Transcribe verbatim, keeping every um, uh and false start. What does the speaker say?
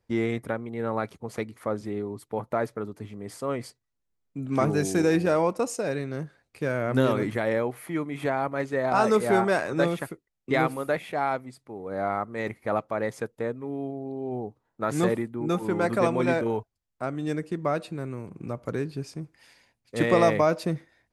E entra a menina lá que consegue fazer os portais para as outras dimensões. Que Mas esse daí já é o. outra série, né? Que é a Não, menina. já é o filme já, mas é Ah, a, no é a filme. é- Amanda No, Cha- fi- que é a no, Amanda Chaves, pô. É a América, que ela aparece até no. Na no, série no filme é do, do aquela mulher. Demolidor. A menina que bate, né? No, na parede, assim. Tipo, ela É. bate.